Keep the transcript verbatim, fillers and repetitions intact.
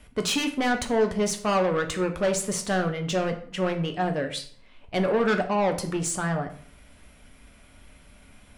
The chief now told his follower to replace the stone and jo- join the others, and ordered all to be silent.